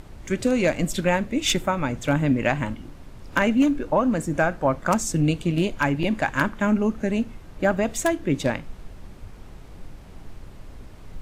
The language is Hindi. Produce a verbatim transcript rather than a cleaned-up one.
ट्विटर या इंस्टाग्राम पे शिफा माइत्रा है मेरा हैंडल। आईवीएम पे और मज़ेदार पॉडकास्ट सुनने के लिए आईवीएम का ऐप डाउनलोड करें या वेबसाइट पे जाएं।